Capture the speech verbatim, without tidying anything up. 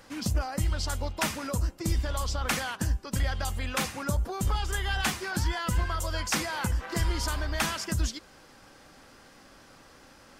Στα είμαι σαν κοτόπουλο, τι ήθελα ως αργά. Το τριανταφυλόπουλο. Πού πας ρε γαλακιόζια, πούμε από δεξιά. Και μίσαμε με άσχετους.